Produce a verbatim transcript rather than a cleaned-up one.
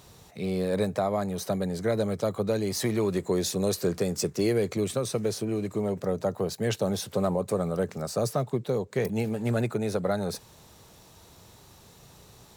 i rentavanje u stambenim zgradama i tako dalje. I svi ljudi koji su nositelji te inicijative i ključne osobe su ljudi koji imaju upravo takve smještaje. Oni su to nam otvoreno rekli na sastanku i to je okej. Njima, njima niko nije zabranio da se